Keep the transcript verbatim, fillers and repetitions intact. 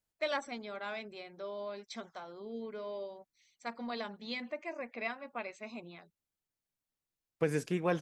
de la señora vendiendo el chontaduro, o sea, como el ambiente que recrean me parece genial. Pues es que igual